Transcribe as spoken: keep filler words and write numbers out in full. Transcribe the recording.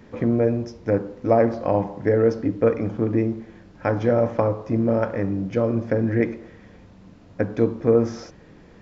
document the lives of various people, including Hajjah Fatimah and John Frederick Adolphus